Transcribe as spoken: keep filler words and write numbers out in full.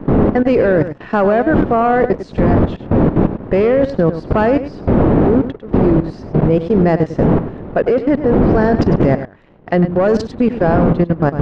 And the earth, however far it stretched, bears no spice, root of use in making medicine, but it had been planted there, and was to be found in abundance.